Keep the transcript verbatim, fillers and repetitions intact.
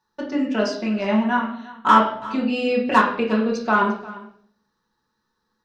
बहुत इंटरेस्टिंग है, है ना? आप क्योंकि प्रैक्टिकल कुछ काम